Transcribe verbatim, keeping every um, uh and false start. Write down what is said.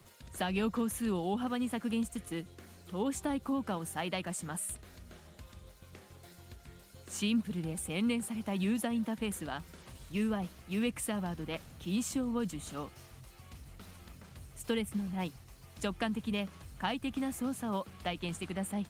作業工数を大幅に削減しつつ投資対効果を最大化します。シンプルで洗練されたユーザーインターフェースは ユーアイ・ユーエックス アワードで金賞を受賞。ストレスのない直感的で快適な操作を体験してください。